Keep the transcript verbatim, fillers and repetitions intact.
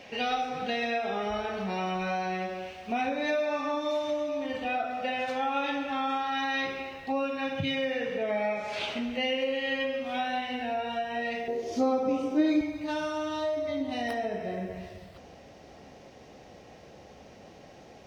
Up there on high, my real home is up there on high, on a teardrop and then my life will be springtime in heaven.